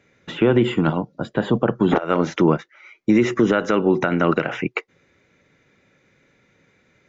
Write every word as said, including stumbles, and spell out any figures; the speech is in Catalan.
La informació addicional està superposada a les dues i disposats al voltant del gràfic.